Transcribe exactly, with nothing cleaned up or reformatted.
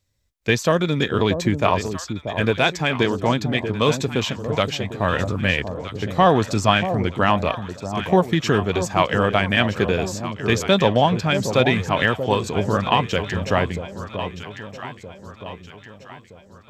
They started in the early two thousands, and at that time they were going to make the most efficient production car ever made. The car was designed from the ground up. The core feature of it is how aerodynamic it is. They spent a long time studying how air flows over an object you're driving.